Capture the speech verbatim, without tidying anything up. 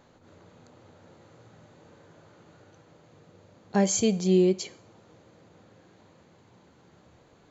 а сидеть